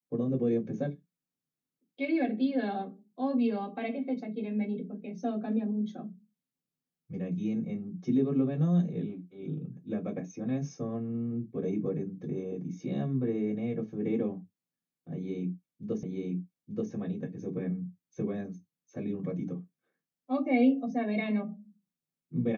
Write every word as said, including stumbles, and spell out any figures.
¿Por dónde podría empezar? Qué divertido, obvio. ¿Para qué fecha quieren venir? Porque eso cambia mucho. Mira, aquí en, en Chile por lo menos el- el- las vacaciones son por ahí por entre diciembre, enero, febrero. Allí hay dos, allí hay dos semanitas que se pueden, se pueden salir un ratito. Ok, o sea, verano.